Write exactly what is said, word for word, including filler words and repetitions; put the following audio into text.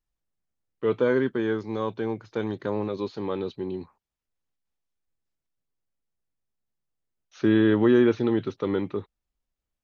Pero te da gripe y es, no, tengo que estar en mi cama unas dos semanas mínimo. Sí, voy a ir haciendo mi testamento.